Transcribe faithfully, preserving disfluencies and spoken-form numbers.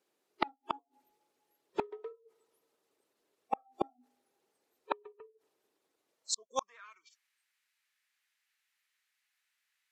そこである人